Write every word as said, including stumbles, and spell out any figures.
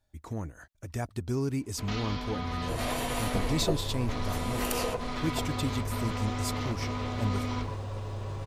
Corner. Adaptability is more important than ever. When conditions change without notice, quick strategic thinking is crucial. And with